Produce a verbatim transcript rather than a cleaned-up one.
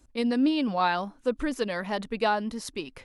In the meanwhile, the prisoner had begun to speak.